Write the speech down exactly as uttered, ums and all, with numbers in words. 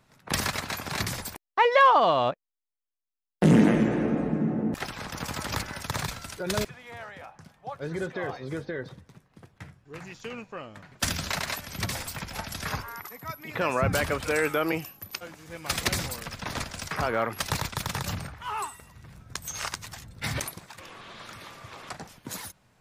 Hello! Let's get upstairs. Let's get upstairs. Where's he shooting from? You come right back upstairs, dummy. I just hit my claymore. I got him.